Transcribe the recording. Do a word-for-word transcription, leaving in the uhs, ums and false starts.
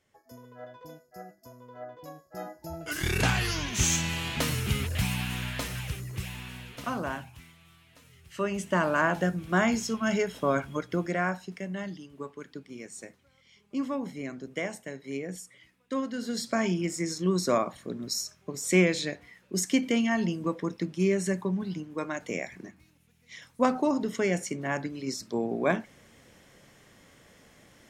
Olá! Foi instalada mais uma reforma ortográfica na língua portuguesa, envolvendo desta vez todos os países lusófonos, ou seja, os que têm a língua portuguesa como língua materna. O acordo foi assinado em Lisboa